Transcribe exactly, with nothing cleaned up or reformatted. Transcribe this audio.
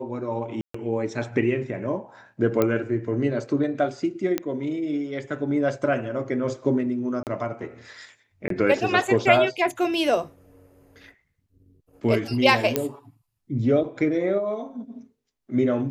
bueno, y, o esa experiencia, ¿no? De poder decir, pues mira, estuve en tal sitio y comí esta comida extraña, ¿no? Que no se come en ninguna otra parte. Entonces, ¿qué es lo más cosas... extraño que has comido? Pues mira, yo, yo creo... Mira, un